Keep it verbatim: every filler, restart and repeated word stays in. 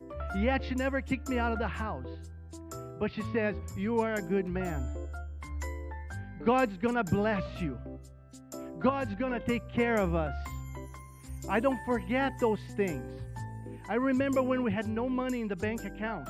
Yet she never kicked me out of the house. But she says, you are a good man. God's gonna bless you. God's gonna take care of us. I don't forget those things. I remember when we had no money in the bank account.